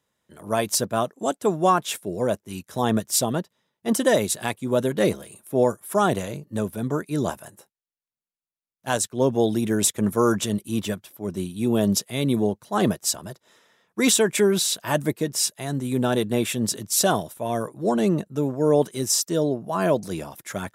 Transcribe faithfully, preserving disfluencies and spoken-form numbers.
writes about what to watch for at the Climate Summit in today's AccuWeather Daily for Friday, November eleventh. As global leaders converge in Egypt for the U N's annual Climate Summit, researchers, advocates, and the United Nations itself are warning the world is still wildly off track